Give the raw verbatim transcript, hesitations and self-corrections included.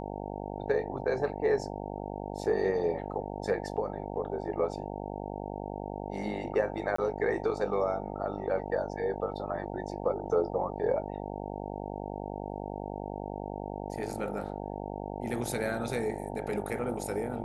Usted, usted es el que es, se, se expone, por decirlo así. Y, y al final el crédito se lo dan al, al que hace de personaje principal. Entonces como que... Sí, eso es verdad. ¿Y le gustaría, no sé, de peluquero le gustaría en